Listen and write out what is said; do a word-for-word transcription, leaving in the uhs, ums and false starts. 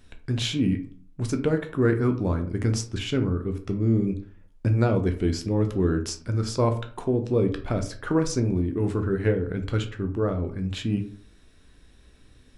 and she was a dark grey outline against the shimmer of the moon. And now they faced northwards, and the soft, cold light passed caressingly over her hair and touched her brow and cheek.